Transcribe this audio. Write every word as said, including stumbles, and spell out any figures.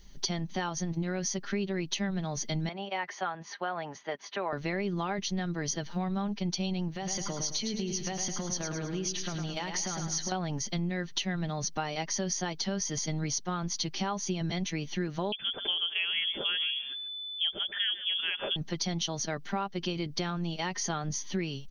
ten thousand neurosecretory terminals and many axon swellings that store very large numbers of hormone-containing vesicles. Two These vesicles are released from the axon swellings and nerve terminals by exocytosis in response to calcium entry through Volk. Potentials are propagated down the axons. three